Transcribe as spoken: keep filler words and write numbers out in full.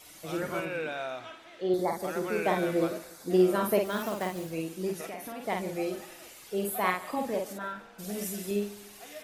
J'ai et la société est arrivée, les enseignements sont arrivés, l'éducation est arrivée, et ça a complètement bousillé